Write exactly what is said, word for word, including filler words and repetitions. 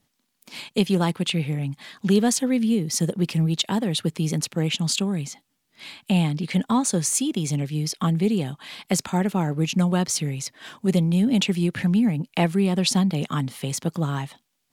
If you like what you're hearing, leave us a review so that we can reach others with these inspirational stories. And you can also see these interviews on video as part of our original web series, with a new interview premiering every other Sunday on Facebook Live.